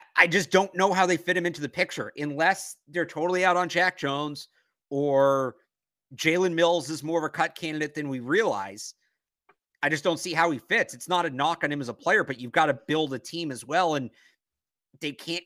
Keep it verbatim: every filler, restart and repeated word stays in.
I just don't know how they fit him into the picture unless they're totally out on Jack Jones or Jalen Mills is more of a cut candidate than we realize. I just don't see how he fits. It's not a knock on him as a player, but you've got to build a team as well. And they can't